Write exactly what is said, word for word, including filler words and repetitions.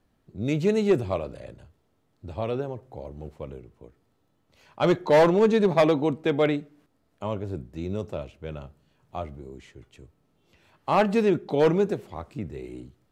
নিজে নিজে ধরা দেয় না, ধরা দেয় আমার কর্মফলের উপর। আমি কর্ম যদি ভালো করতে পারি আমার কাছে দীনতা আসবে না, আসবে ঐশ্বর্য। আর যদি কর্মেতে ফাঁকি দেই,